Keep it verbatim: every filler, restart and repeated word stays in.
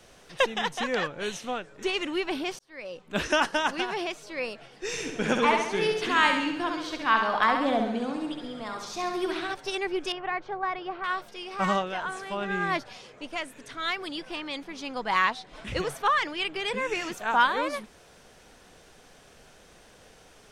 She did too. It was fun. David, we have a history. we have a history. Every time you come to Chicago, I get a million emails. Shelly, you have to interview David Archuleta. You have to. You have oh, to. That's oh, my funny. gosh. Because the time when you came in for Jingle Bash, it was fun. We had a good interview. It was yeah, fun. It was